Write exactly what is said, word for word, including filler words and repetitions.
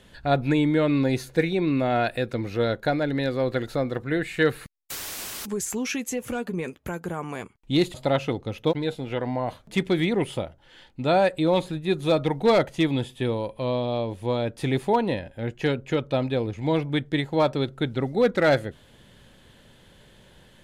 одноименный стрим на этом же канале. Меня зовут Александр Плющев. Вы слушаете фрагмент программы. Есть страшилка, что мессенджер Мах типа вируса, да, и он следит за другой активностью э, в телефоне. Что ты там делаешь? Может быть, перехватывает какой-то другой трафик.